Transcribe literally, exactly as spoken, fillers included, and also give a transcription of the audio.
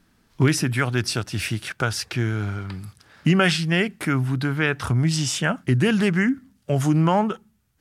Oui, c'est dur d'être scientifique parce que... Imaginez que vous devez être musicien et dès le début, on vous demande